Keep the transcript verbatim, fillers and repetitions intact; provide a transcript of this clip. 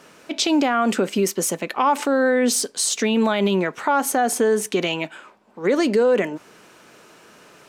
Pitching down to a few specific offers, streamlining your processes, getting really good and